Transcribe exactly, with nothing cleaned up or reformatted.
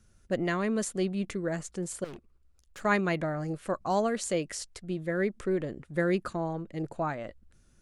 But now I must leave you to rest and sleep. Try, my darling, for all our sakes, to be very prudent, very calm and quiet.